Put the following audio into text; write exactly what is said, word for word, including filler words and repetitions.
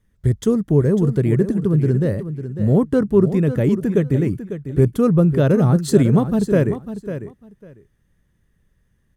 Petrol போட ஒருத்தர் எடுத்துக்கிட்டு வந்திருந்த மோட்டார் பொருத்தின கைத்து கட்டிலை பெட்ரோல் பங்காரர் ஆச்சரியமா பார்த்தாரு.